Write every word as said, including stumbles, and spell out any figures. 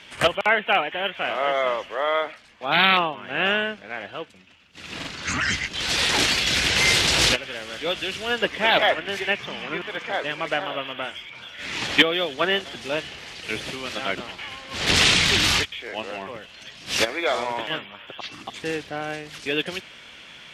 Help Iris out at the other side. Oh, bro. Wow, oh, man. I gotta help him. Yo, there's one in the cab. One in the next one. One in the cab. Damn, my bad, my bad, my bad. Yo, yo, one in the blood. There's two in the next one. Shit, one bro. more. Yeah, we got one. Shit, die. Yo, they're coming.